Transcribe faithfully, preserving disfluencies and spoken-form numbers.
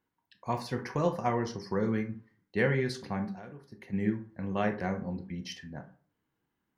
After twelve hours of rowing, Darius climbed out of the canoe and lied down on the beach to nap.